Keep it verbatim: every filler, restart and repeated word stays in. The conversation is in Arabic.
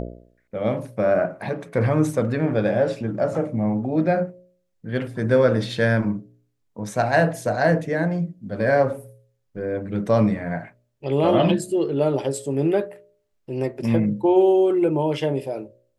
تمام. فحتة الهامستر دي ما بلاقيهاش للأسف موجودة غير في دول الشام، وساعات ساعات يعني بلاقيها في بريطانيا يعني. اللي انا تمام. لاحظته اللي انا لاحظته منك انك بتحب مم. كل ما هو شامي فعلا.